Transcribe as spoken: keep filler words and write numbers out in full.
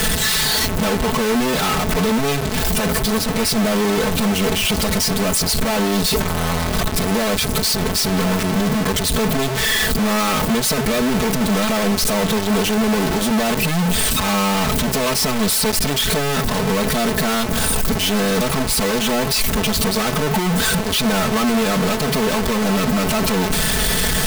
neupokojili a podobně, tak to se presne baví o tom, že ešte v také situácii spraviť a tak ďalej, všetko si asi môžu ľudí počas spätný. No a mne sa dva dní pred týmto nahrávaním stalo to, že sme boli u zubárky a pýtala sa ho sestrička alebo lekárka, že takom chce ležať počas toho zákroku, či na mamine alebo na tátovi, alebo na, na tátovi.